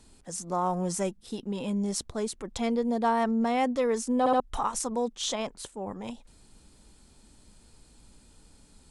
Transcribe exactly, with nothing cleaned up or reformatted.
As long as they keep me in this place pretending that I am mad, there is no possible chance for me.